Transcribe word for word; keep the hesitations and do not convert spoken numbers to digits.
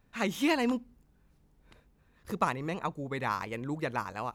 หายเหี้ยอะไรมึงคือป่านนี้แม่งเอากูไปด่ายันลูกยันหลานแล้วอะ